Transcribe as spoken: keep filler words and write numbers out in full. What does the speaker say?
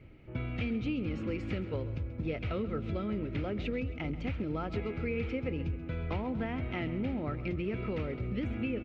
Ingeniously simple, yet overflowing with luxury and technological creativity. All that and more in the Accord. This vehicle